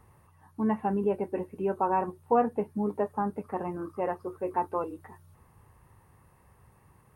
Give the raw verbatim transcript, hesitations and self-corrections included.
Una familia que prefirió pagar fuertes multas antes que renunciar a su fe católica.